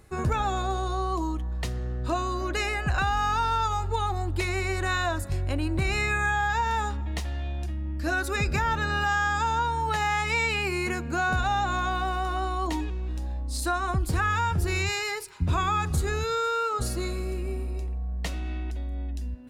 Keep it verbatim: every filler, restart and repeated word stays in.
Road, holding on won't get us any nearer, 'cause we got a long way to go. Sometimes it's hard to see